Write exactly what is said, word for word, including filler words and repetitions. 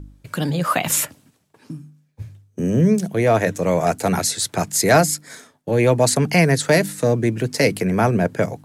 ekonomichef. Mm, och jag heter då Athanasius Patsias och jobbar som enhetschef för biblioteken i Malmö på